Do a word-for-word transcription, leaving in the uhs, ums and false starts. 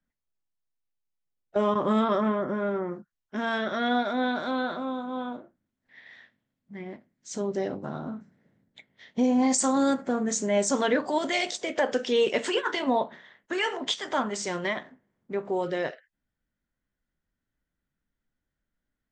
うんうんうんうん。うんうんうんうんうんうん。ね、そうだよな。ええ、そうだったんですね。その旅行で来てた時、え、冬でも、冬も来てたんですよね。旅行で。